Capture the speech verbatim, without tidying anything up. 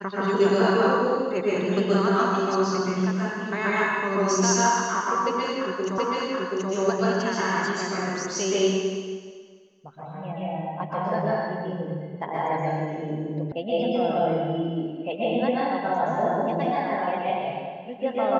Terus juga aku kayak ribet banget untuk sosialisasikan kayak kalau bisa aku deh aku coba deh aku coba nih caranya supaya tetap stay. Makanya, atau enggak gini nih, kita ajak lagi untuk kayaknya dia kalau lagi kayaknya Dilan kalau nggak salah lagunya kayak rakyat ya. Terus dia kalau